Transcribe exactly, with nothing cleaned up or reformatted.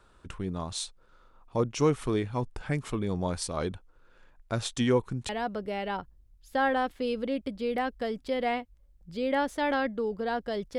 between us. How joyfully, how thankfully on my side, as to your continued बगैरा साढ़ा favourite जेह्ड़ा culture ऐ, जेह्ड़ा साढ़ा डोगरा कल्चर